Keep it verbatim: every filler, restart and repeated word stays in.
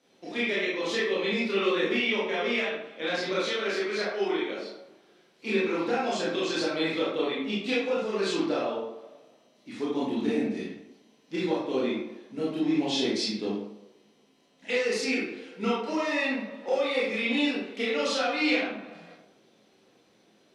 Mujica y el Consejo de Ministros los desvíos que había en las inversiones de las empresas públicas. Y le preguntamos entonces al ministro Astori, ¿y qué, cuál fue el resultado? Y fue contundente. Dijo Astori, no tuvimos éxito. Es decir, no pueden hoy esgrimir que no sabían.